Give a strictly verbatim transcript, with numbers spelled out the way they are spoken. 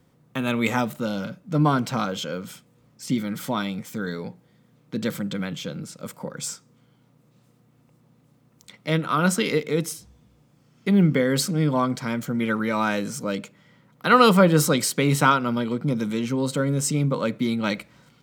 And then we have the, the montage of Steven flying through the different dimensions, of course. And honestly, it, it's an embarrassingly long time for me to realize, like, I don't know if I just, like, space out and I'm, like, looking at the visuals during the scene, but, like, being, like,